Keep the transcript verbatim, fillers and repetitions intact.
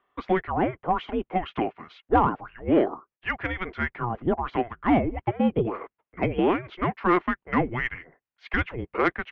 It's like your own personal post office, wherever you are. You can even take care of orders on the go with the mobile app. No lines, no traffic, no waiting. Schedule package